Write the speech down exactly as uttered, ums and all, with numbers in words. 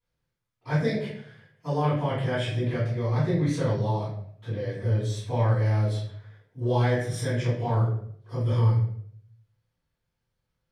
I think a lot of podcasts you think you have to go I think we said a lot today as far as why it's essential part of the hunt.